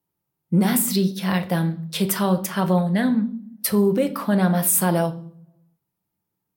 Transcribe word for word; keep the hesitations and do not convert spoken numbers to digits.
نذری کردم که تا توانم توبه کنم از صلا.